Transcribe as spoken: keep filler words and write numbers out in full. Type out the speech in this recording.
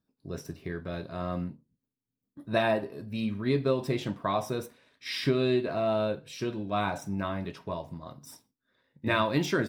listed here, but um, that the rehabilitation process should uh, should last nine to twelve months. Now, insurance